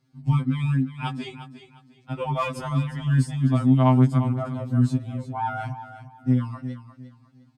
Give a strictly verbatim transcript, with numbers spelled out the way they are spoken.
But man, I think, I know a lot of times it seems like we always talk about diversity and why they are, they are, they are.